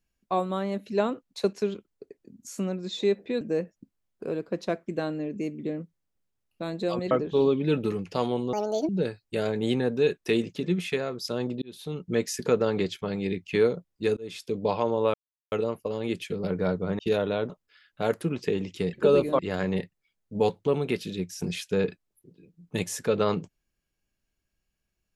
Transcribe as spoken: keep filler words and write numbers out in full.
Almanya filan çatır sınır dışı yapıyor da öyle kaçak gidenleri diye biliyorum. Bence Daha farklı Amerika'dır. olabilir durum. Tam ondan emin değilim de. Yani yine de tehlikeli bir şey abi. Sen gidiyorsun Meksika'dan geçmen gerekiyor. Ya da işte Bahamalardan falan geçiyorlar galiba. Hani yerlerden. Her türlü tehlike. Meksika'da Meksika'da gö- yani botla mı geçeceksin işte Meksika'dan